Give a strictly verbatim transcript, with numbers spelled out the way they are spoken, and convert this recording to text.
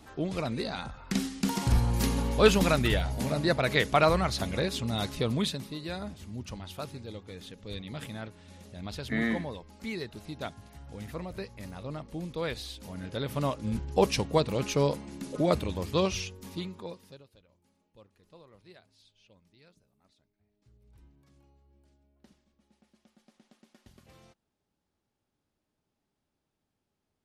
un gran día. Hoy es un gran día. ¿Un gran día para qué? Para donar sangre. Es una acción muy sencilla, es mucho más fácil de lo que se pueden imaginar y además es muy cómodo. Pide tu cita o infórmate en adona punto es o en el teléfono ocho cuatro ocho, cuatro dos dos, cinco cero cero. Porque todos los días son días de donar sangre.